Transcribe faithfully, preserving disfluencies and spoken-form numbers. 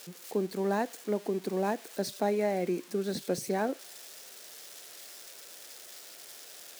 Controlat, no controlat, espai aeri d'ús especial,